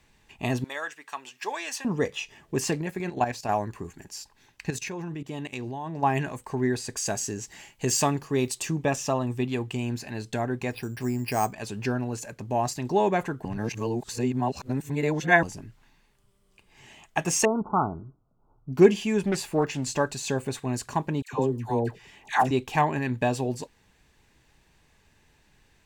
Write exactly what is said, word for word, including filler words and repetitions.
and his marriage becomes joyous and rich with significant lifestyle improvements. His children begin a long line of career successes. His son creates two best-selling video games, and his daughter gets her dream job as a journalist at the Boston Globe after journalism. At the same time, Goodhue's misfortunes start to surface when his company goes broke after the accountant embezzles